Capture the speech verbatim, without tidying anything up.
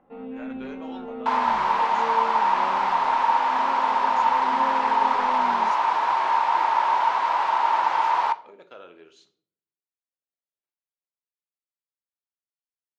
Yani böyle olmadı. Öyle karar verirsin.